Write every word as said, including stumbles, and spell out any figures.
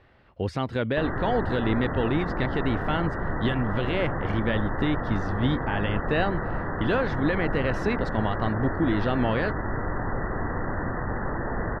au Centre Bell contre les Maple Leafs, quand il y a des fans, il y a une vraie rivalité qui se vit à l'interne. Puis là, je voulais m'intéresser, parce qu'on va entendre beaucoup les gens de Montréal.